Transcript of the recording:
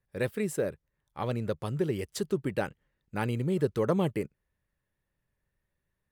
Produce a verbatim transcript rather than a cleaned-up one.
Referee sir, அவன் இந்த பந்துல எச்ச துப்பிட்டான். நான் இனிமே இத தொட மாட்டேன்.